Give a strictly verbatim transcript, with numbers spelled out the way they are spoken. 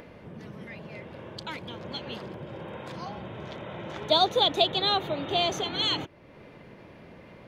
Right here. Alright, no, let me. Oh. Delta taking off from K S M F.